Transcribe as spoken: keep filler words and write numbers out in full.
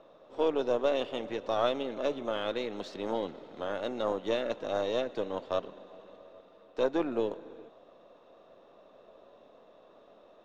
دخول ذبائح في طعامهم أجمع عليه المسلمون، مع أنه جاءت آيات أخرى تدل